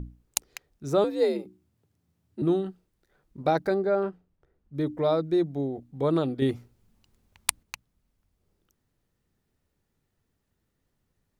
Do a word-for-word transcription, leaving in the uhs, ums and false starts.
Janvier num ba kanga be kula be bo bonande.